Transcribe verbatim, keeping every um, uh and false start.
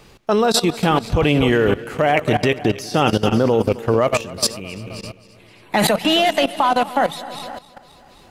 Unless you count putting your crack-addicted son in the middle of a corruption scheme. And so he is a father first.